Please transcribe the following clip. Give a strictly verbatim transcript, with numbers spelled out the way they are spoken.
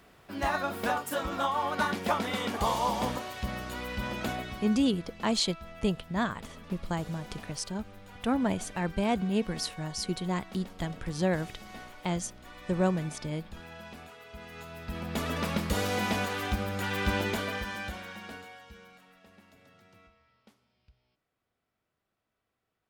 Never felt alone, I'm coming home. Indeed, I should think not, replied Monte Cristo. Dormice are bad neighbors for us who do not eat them preserved, as the Romans did.